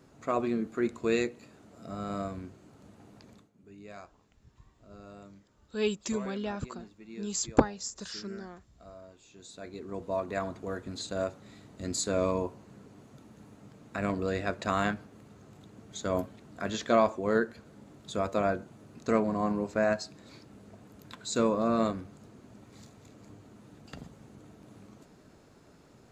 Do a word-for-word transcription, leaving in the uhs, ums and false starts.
Probably gonna be pretty quick. Um, but yeah. Um, Эй, ты, малявка, не спай, старшина. Uh, it's just I get real bogged down with work and stuff, and so I don't really have time. So I just got off work, so I thought I'd throw one on real fast. So um.